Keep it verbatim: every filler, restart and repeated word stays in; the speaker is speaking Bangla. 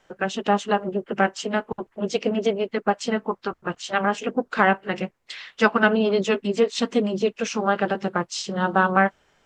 সেটা আসলে আমি দিতে পারছি না, নিজেকে নিজে দিতে পারছি না, করতে পারছি না। আমার আসলে খুব খারাপ লাগে যখন আমি নিজের নিজের সাথে নিজে একটু সময় কাটাতে পারছি না, বা আমার